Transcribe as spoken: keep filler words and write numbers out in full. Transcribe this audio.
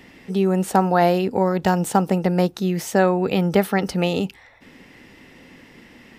you in some way or done something to make you so indifferent to me.